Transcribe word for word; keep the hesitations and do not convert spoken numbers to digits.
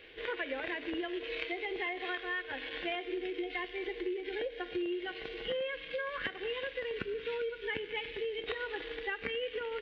Ja, ja, die jongens, dat zijn zij vragen. Wij zijn deze net uit deze vliegen is, dat vliegen. Eerst nou, aber hier is er een toezo, je moet naar je bed vliegen, dat is het los.